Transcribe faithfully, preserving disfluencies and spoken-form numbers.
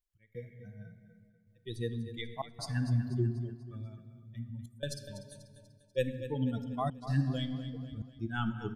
Uh, heb je zin om een keer artist handling te doen op uh, een van onze festivals? Ben ik begonnen met artist handling op uh, Dynamo